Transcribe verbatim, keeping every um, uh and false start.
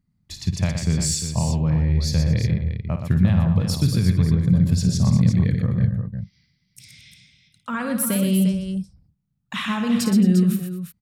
to Texas all the way, say, up through now, but specifically with an emphasis on the M B A program? I would say having to move